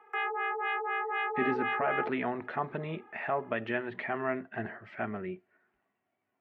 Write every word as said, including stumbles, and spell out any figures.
It is a privately owned company held by Janet Cameron and her family.